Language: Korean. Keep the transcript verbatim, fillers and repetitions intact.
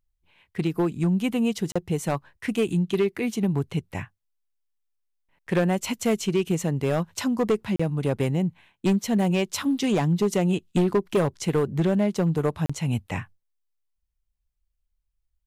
그리고 용기 등이 조잡해서 크게 인기를 끌지는 못했다. 그러나 차차 질이 개선되어 천구백팔 년 무렵에는 인천항의 청주 양조장이 일곱 개 업체로 늘어날 정도로 번창했다.